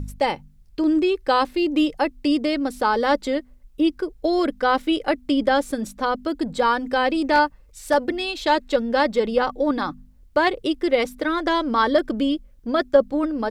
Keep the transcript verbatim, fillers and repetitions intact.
आस्तै तुं'दी काफी दी हट्टी दे मसाला च इक होर काफी हट्टी दा संस्थापक जानकारी दा सभनें शा चंगा जरिया होना, पर इक रेस्तरां दा मालक बी म्हत्तवपूर्ण